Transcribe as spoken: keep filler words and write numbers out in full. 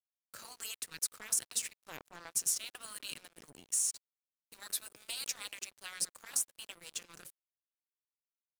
co-lead to its cross-industry platform on sustainability in the Middle East. He works with major energy players across the MENA region with a